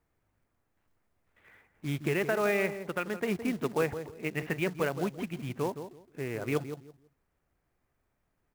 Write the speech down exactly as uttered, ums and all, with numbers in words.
Y Querétaro es totalmente distinto, pues en ese tiempo era muy chiquitito, eh, había un